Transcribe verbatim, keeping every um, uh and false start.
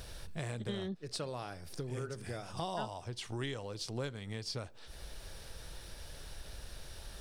And mm-hmm. uh, it's alive, the Word of God. Oh, it's real. It's living. It's a.